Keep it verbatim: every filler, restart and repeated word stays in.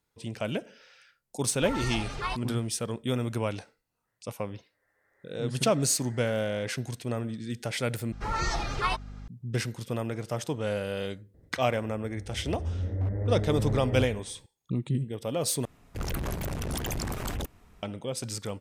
ፕሮቲን ካለ ቁርስ ላይ ይሄ ምንድነው የሚሰራው የሆነ ምግብ አለ ጸፋቢ ብቻ ምስሩ በሽንኩርት ምናምን ይታሽናድፍም በሽንኩርት ምናምን ነገር ታሽቶ በቃሪያ ምናምን ነገር ይታሽና በጣም ከመቶ ግራም በላይ ነው እሱ ኦኬ ገብታላ እሱ አንድ እንቁላል ስድስት ግራም